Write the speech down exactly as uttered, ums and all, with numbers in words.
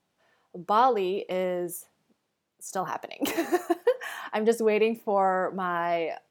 Bali is still happening. I'm just waiting for my